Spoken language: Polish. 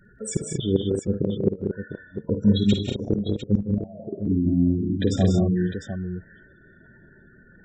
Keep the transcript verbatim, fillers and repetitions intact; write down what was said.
że są też o tym rzeczy, czasami czasami